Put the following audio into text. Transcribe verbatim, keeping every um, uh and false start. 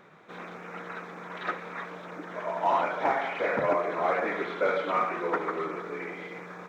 On tax check auction, I think it's best not to go through the